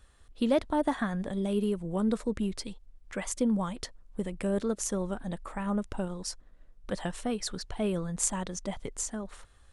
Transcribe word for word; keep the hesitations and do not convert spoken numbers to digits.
He led by the hand a lady of wonderful beauty, dressed in white, with a girdle of silver and a crown of pearls, but her face was pale and sad as death itself.